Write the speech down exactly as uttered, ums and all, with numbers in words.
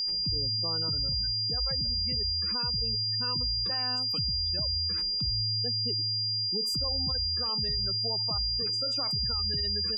What's going on? Y'all ready to get it poppin', comma style? For the show. Let's hit it. With so much drama in the four five six, let's drop a comment in the